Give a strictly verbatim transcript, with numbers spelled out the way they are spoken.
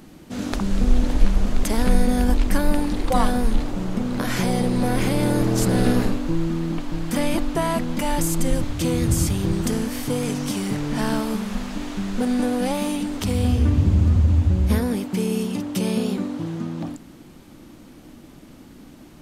Still can't seem to figure out when the rain came and we became